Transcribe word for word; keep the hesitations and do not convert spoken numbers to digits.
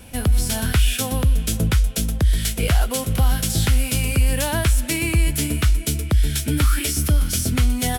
Взошел, я был падший и разбитый, но Христос меня